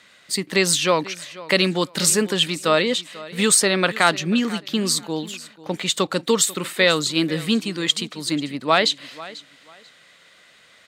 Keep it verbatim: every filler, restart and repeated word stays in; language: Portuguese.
e treze jogos, carimbou trezentas vitórias, viu serem marcados mil e quinze golos, conquistou catorze troféus e ainda vinte e dois títulos individuais.